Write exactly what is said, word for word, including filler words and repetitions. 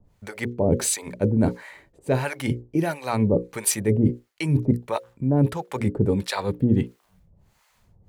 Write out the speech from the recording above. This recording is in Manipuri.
ꯑꯗꯨꯒꯤ ꯄꯥꯔꯛꯁꯤꯡ ꯑꯗꯨꯅ ꯁꯍꯔꯒꯤ ꯏꯔꯥꯡ-ꯂꯥꯡꯕ ꯄꯨꯟꯁꯤꯗꯒꯤ ꯏꯪ-ꯆꯤꯛꯄ ꯅꯥꯟꯊꯣꯛꯄꯒꯤ ꯈꯨꯗꯣꯡꯆꯥꯕ ꯄꯤꯔꯤ꯫